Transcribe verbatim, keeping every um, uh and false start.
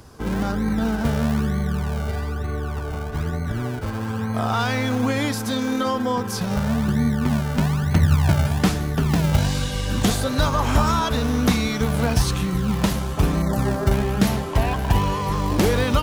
Mama, I ain't wasting no more time. Just another heart in need of rescue.